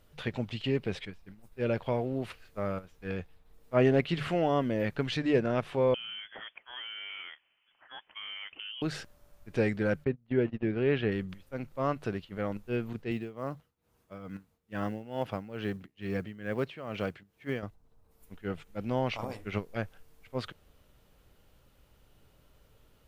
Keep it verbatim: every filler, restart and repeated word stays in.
Très compliqué parce que c'est monté à la Croix-Rouge. Enfin, c'est- enfin, il y en a qui le font, hein, mais comme je t'ai dit la dernière fois, c'était avec de la paix de Dieu à dix degrés. J'avais bu cinq pintes, l'équivalent de deux bouteilles de vin. Euh, Il y a un moment, enfin, moi j'ai bu- j'ai abîmé la voiture, hein, j'aurais pu me tuer, hein. Donc euh, maintenant, je Ah pense ouais. que je, ouais, je pense que